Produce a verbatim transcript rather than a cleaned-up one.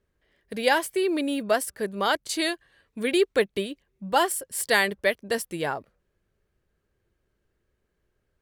رِیاستی مِنی بس خدمات چھِ وڈی پٹی بس سٹینڈ پٮ۪ٹھ دٔستیاب۔